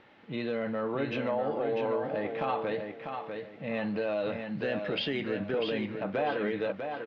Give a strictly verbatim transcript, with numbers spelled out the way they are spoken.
either an original, either an original or a copy, a copy and, uh, and then proceed in building a battery that